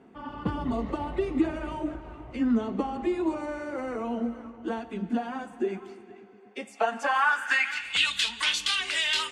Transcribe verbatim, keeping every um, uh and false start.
I'm a Barbie girl in the Barbie world. Life in plastic, it's fantastic. You can brush my hair.